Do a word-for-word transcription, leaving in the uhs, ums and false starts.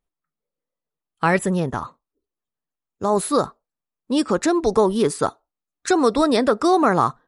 儿子念道：老四，你可真不够意思，这么多年的哥们儿了，